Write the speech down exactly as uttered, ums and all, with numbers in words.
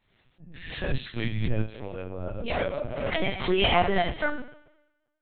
Squeegee has forever. Yeah. And it's clear evidence from